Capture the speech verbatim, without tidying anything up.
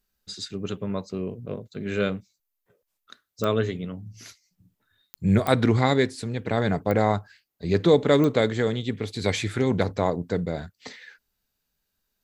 se si dobře pamatuju, jo, takže záleží, no. No a druhá věc, co mě právě napadá, je to opravdu tak, že oni ti prostě zašifrují data u tebe